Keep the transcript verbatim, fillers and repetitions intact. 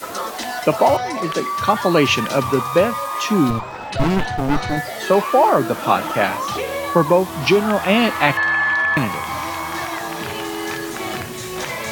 The following is a compilation of the best tunes we've listened so far of the podcast for both general and academic candidates.